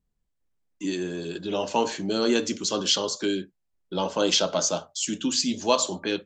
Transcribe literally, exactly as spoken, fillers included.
euh, de l'enfant fumeur, il y a dix pour cent de chances que l'enfant échappe à ça. Surtout s'il voit son père